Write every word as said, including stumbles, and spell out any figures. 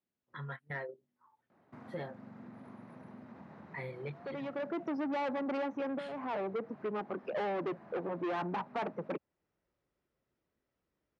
a más nadie. O sea, a él le... Pero yo creo que entonces ya vendría siendo dejadez de tu prima, porque, o de, o de ambas partes, porque